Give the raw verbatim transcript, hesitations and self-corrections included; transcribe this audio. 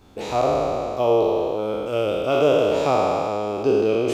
حرف أو أداة حرف